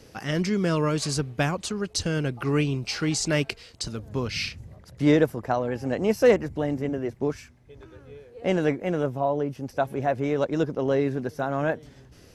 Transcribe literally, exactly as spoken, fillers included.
Andrew Melrose is about to return a green tree snake to the bush. It's a beautiful colour, isn't it? And you see it just blends into this bush, into the, yeah. into the, into the foliage and stuff we have here. Like you look at the leaves with the sun on it.